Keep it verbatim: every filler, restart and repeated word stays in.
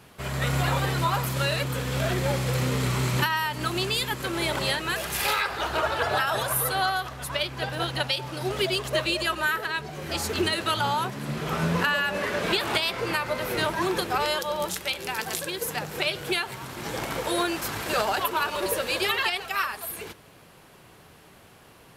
Äh, nominieren tun wir niemand. Außer die Speltenbürger wollen unbedingt ein Video machen, ist ihnen überlassen. Ähm, wir täten aber dafür hundert Euro spenden an das Hilfswerk Feldkirch. Und ja, jetzt machen wir unser Video und gehen Gas.